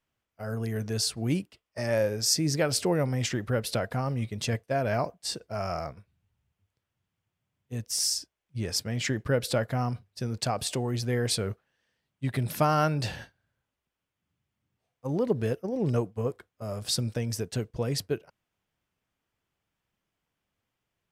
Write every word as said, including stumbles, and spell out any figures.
earlier this week, as he's got a story on main street preps dot com. You can check that out. Um, it's, yes, main street preps dot com. It's in the top stories there. So you can find a little bit, a little notebook of some things that took place, but